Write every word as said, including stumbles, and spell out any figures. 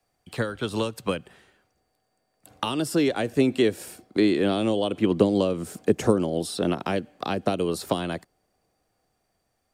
characters looked, but honestly, I think if, you know, I know a lot of people don't love Eternals, and I, I thought it was fine. I